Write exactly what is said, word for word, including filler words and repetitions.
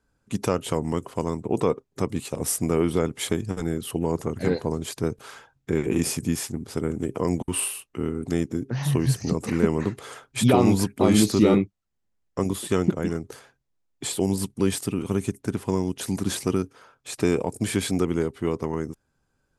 gitar çalmak falan. O da tabii ki aslında özel bir şey. Hani solo atarken Evet. falan işte e, A C/D C'nin mesela ne, Angus e, neydi soy ismini hatırlayamadım. İşte onun Young, Angus zıplayışları, Young. Angus Young aynen. İşte onun zıplayışları, hareketleri falan, o çıldırışları işte altmış yaşında bile yapıyor adam aynı.